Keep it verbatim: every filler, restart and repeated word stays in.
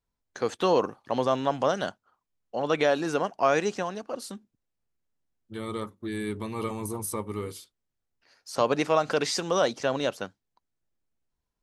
Köfte olur. Ramazan'dan bana ne? Ona da geldiği zaman ayrıyken onu yaparsın. Ya Rabbi bana Ramazan sabrı ver. Sabri falan karıştırma da ikramını yap sen.